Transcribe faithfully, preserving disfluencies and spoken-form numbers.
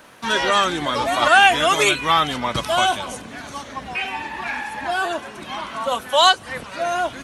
On the ground, you motherfuckers. Get on the ground, you motherfuckers. What the fuck?